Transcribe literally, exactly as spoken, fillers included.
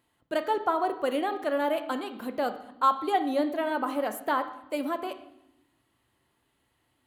प्रकल्पावर परिणाम करणारे अनेक घटक आपल्या नियंत्रणाबाहेर असतात तेव्हा ते